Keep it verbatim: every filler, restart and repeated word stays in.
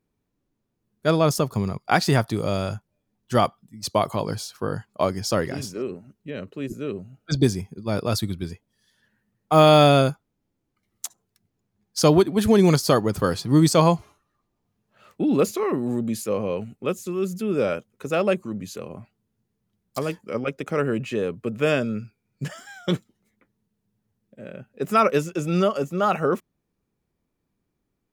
Got a lot of stuff coming up. I actually have to uh, drop the spot callers for August. Sorry, guys. Please do. Yeah, please do. It was busy. Last week was busy. Uh, so which, which one do you want to start with first? Ruby Soho? Ooh, let's start with Ruby Soho. Let's let's do that because I like Ruby Soho. I like I like the cut of her jib, but then yeah, it's not it's, it's no it's not her.